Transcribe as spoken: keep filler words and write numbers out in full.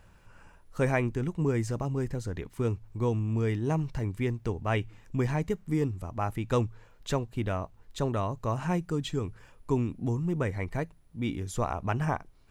Khởi hành từ lúc mười giờ ba mươi theo giờ địa phương, gồm mười lăm thành viên tổ bay, mười hai tiếp viên và ba phi công. Trong khi đó, trong đó có hai cơ trưởng cùng bốn mươi bảy hành khách bị dọa bắn hạ.